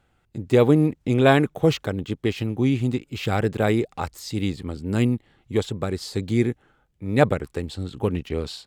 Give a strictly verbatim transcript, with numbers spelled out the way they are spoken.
دیوٕنۍ England خۄش کرنٕچ پیشن گوئی ہٕنٛدِ اِشارٕ درٲے اتھ سیریزِ منٛز نٔنۍ، یۅسہٕ برصغیرٕ نٮ۪بر تٔمۍ سٕنز گۅڈنچ ٲس۔